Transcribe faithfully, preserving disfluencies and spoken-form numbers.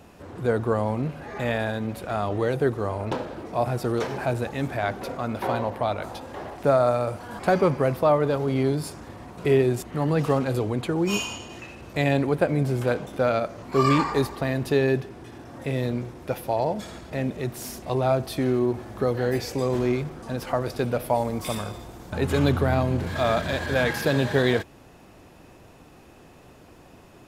They're grown, and uh, where they're grown all has, a real, has an impact on the final product. The type of bread flour that we use is normally grown as a winter wheat, and what that means is that the, the wheat is planted in the fall, and it's allowed to grow very slowly, and it's harvested the following summer. It's in the ground uh, that extended period of